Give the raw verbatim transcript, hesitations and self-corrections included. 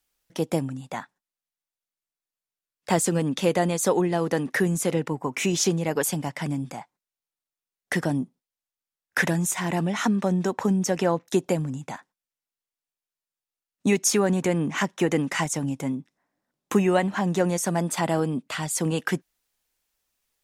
때문이다. 다승은 계단에서 올라오던 근세를 보고 귀신이라고 생각하는데 그건 그런 사람을 한 번도 본 적이 없기 때문이다. 유치원이든 학교든 가정이든 부유한 환경에서만 자라온 다송이 그